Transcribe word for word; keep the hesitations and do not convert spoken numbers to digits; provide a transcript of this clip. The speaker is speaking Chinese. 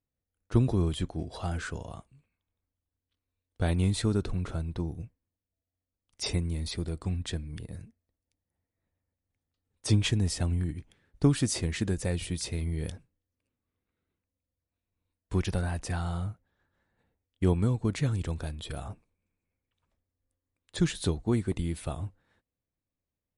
中国有句古话说，百年修得同船渡，千年修得共枕眠。今生的相遇都是前世的再续前缘。不知道大家有没有过这样一种感觉啊，就是走过一个地方，